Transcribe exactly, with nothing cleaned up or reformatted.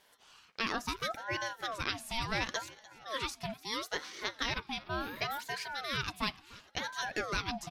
I also think one of the things that I see a lot is people just confuse the heck out of people with social media. It's like, it's eleven to